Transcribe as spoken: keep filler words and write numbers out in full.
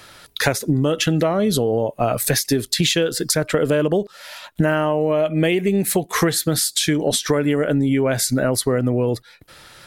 custom merchandise or uh, festive T-shirts, et cetera available. Now, uh, mailing for Christmas to Australia and the U S and elsewhere in the world